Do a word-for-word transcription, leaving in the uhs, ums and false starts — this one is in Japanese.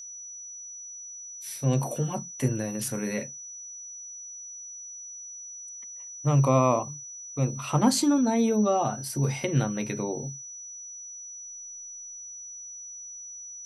そう、なんか困ってんだよね、それで。なんか、うん話の内容がすごい変なんだけど、